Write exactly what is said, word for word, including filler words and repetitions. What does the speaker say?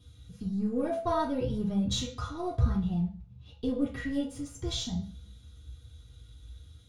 your father even should call upon him, it would create suspicion.